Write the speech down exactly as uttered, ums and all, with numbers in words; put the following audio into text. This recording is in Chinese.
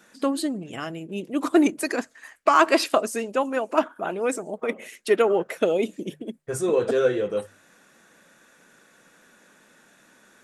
都是你啊，你你如果你这个八个小时你都没有办法，你为什么会觉得我可以？可是我觉得有的